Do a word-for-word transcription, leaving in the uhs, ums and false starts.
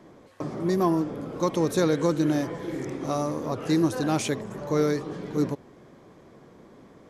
Mi imamo gotovo cijele godine aktivnosti naše koju